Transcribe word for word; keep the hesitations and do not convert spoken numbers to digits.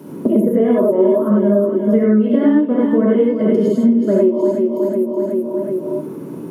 is available on the Lyrita Recorded Edition label.